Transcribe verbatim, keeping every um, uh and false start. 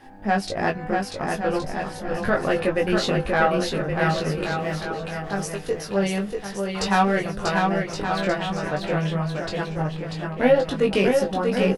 Past Addenbrooke Hospital, Kurt like a Venetian palace, past the Fitzwilliam, towering a towering construction of the right up to the gates of one gate.